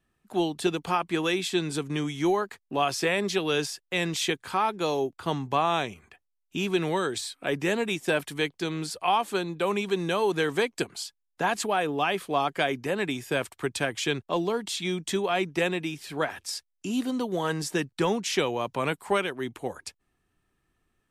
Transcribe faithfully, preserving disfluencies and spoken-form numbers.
equal to the populations of New York, Los Angeles, and Chicago combined. Even worse, identity theft victims often don't even know they're victims. That's why LifeLock Identity Theft Protection alerts you to identity threats, even the ones that don't show up on a credit report.